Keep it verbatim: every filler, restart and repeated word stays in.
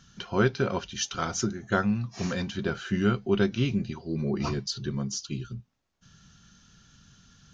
heute auf die Straße gegangen, um entweder für oder gegen die Homo-Ehe zu demonstrieren.